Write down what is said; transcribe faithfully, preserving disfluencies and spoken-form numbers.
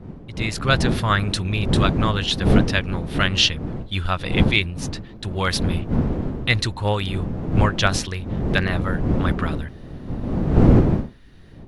It is gratifying to me to acknowledge the fraternal friendship you have evinced towards me, and to call you, more justly than ever, my brother.